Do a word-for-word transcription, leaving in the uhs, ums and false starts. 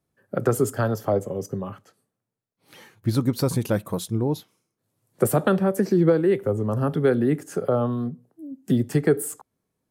Das ist keinesfalls ausgemacht. Wieso gibt es das nicht gleich kostenlos? Das hat man tatsächlich überlegt. Also man hat überlegt, ähm, die Tickets